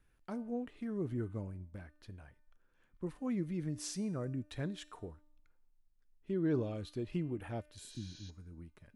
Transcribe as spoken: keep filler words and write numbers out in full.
I won't hear of your going back tonight, before you've even seen our new tennis court. He realized that he would have to see it over the weekend.